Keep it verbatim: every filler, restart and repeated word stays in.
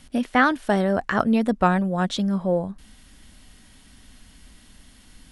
They found Fido out near the barn watching a hole.